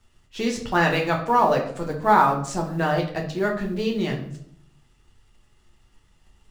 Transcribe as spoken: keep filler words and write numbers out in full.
She's planning a frolic for the crowd some night at your convenience.